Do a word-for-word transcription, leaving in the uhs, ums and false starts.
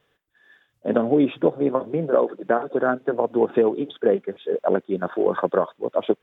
En dan hoor je ze toch weer wat minder over de buitenruimte, wat door veel insprekers uh, elke keer naar voren gebracht wordt. Als het